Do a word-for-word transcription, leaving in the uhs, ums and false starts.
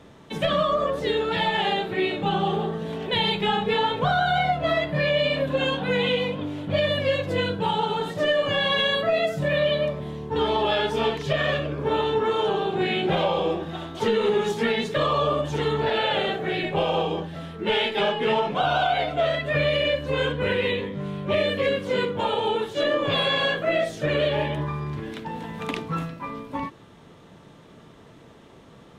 Go to every ball, make up your mind that grief will bring. If you've two bows to every string, though as a general rule we know, two strings go to every bow. Make up your mind that grief will bring. If you've two bows to every string.